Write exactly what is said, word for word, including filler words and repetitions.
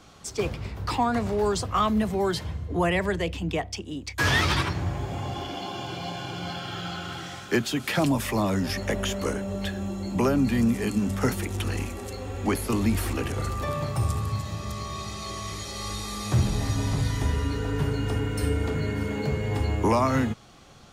Stick carnivores, omnivores, whatever they can get to eat. It's a camouflage expert, blending in perfectly with the leaf litter. Large